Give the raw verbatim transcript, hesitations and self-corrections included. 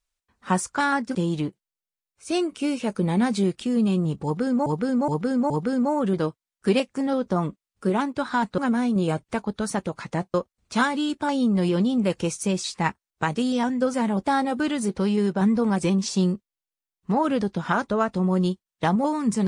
ハスカードテイル。せんきゅうひゃくななじゅうきゅうねんにボブ・モブ・モブ・モブ・モールド、クレッグ・ノートン、グラント・ハートが前にやったことさと方と、チャーリー・パインのよにんで結成した、バディ&ザ・ロターナ・ブルズというバンドが前身。モールドとハートは共に、ラモーンズの